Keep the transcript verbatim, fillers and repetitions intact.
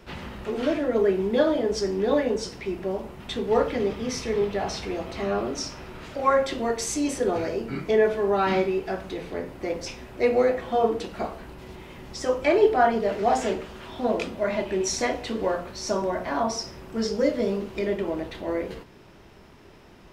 literally millions and millions of people to work in the eastern industrial towns or to work seasonally in a variety of different things. They weren't home to cook. So anybody that wasn't home or had been sent to work somewhere else was living in a dormitory.